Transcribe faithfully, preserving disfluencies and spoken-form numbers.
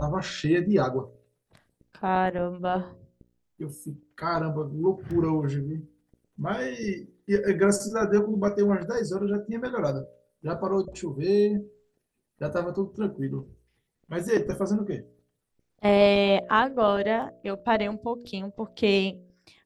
Tava cheia de água. Caramba. Eu fiquei, caramba, loucura hoje, viu? Mas, e- e graças a Deus, quando bateu umas dez horas, já tinha melhorado. Já parou de chover, já tava tudo tranquilo. Mas e aí, tá fazendo o quê? É, agora eu parei um pouquinho porque